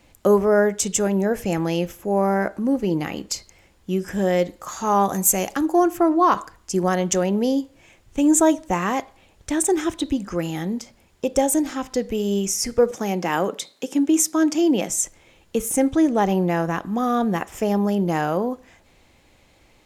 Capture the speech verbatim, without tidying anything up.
over to join your family for movie night. You could call and say, I'm going for a walk. Do you want to join me? Things like that. It doesn't have to be grand. It doesn't have to be super planned out. It can be spontaneous. It's simply letting know that mom, that family know